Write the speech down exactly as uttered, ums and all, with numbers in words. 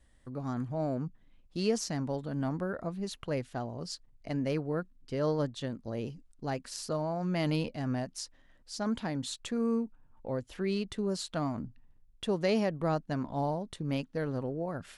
Gone home, he assembled a number of his playfellows, and they worked diligently, like so many emmets, sometimes two or three to a stone, till they had brought them all to make their little wharf.